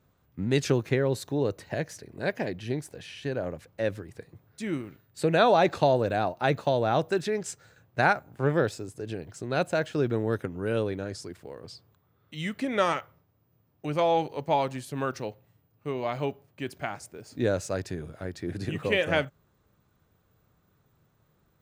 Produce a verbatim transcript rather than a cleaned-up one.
Mitchell Carroll School of Texting. That guy jinxed the shit out of everything. Dude. So now I call it out. I call out the jinx. That reverses the jinx. And that's actually been working really nicely for us. You cannot, with all apologies to Merchel, who I hope gets past this. Yes, I too. I too do. You can't that. have